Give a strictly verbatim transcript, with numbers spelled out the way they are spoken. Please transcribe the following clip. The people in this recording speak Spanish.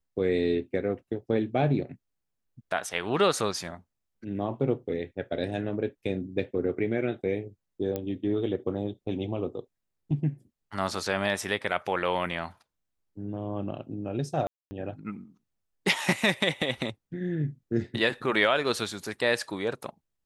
Pues creo que fue el bario. ¿Estás seguro, socio? No, pero pues me parece el nombre que descubrió primero, entonces yo, yo digo que le pone el, el mismo a los dos. No, socio, me decirle que era Polonio. No, no, no le sabe, señora. Mm. ¿Ya descubrió algo, socio? ¿Usted qué ha descubierto?